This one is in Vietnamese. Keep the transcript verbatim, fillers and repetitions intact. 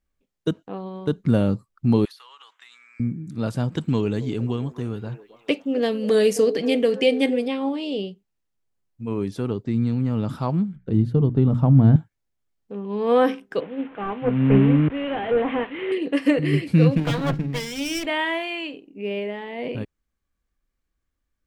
Tích Ờ, tích là mười số đầu tiên là sao? Tích mười là gì em quên mất tiêu rồi ta. tích là mười số tự nhiên đầu tiên nhân với nhau ấy. Mười số đầu tiên nhân với nhau là không, tại vì số đầu tiên là không mà. Ôi, cũng có một tí gọi là cũng có một tí đấy, ghê Thì đấy.